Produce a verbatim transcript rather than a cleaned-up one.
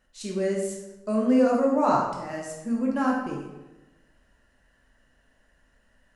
She was only overwrought, as who would not be?